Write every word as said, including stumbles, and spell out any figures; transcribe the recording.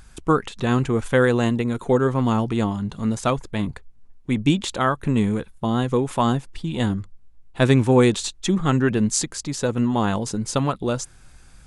spurt down to a ferry landing a quarter of a mile beyond, on the south bank. We beached our canoe at five oh five p m, having voyaged two hundred sixty-seven miles in somewhat less